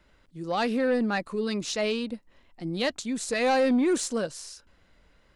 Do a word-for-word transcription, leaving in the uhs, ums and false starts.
You lie here in my cooling shade, and yet you say I am useless.